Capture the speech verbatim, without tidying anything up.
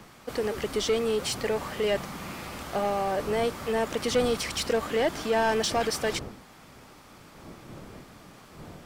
На протяжении четырех лет. На, на протяжении этих четырех лет я нашла достаточно